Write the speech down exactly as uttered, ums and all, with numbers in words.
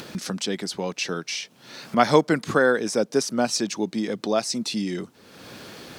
from Jacobswell Church. My hope and prayer is that this message will be a blessing to you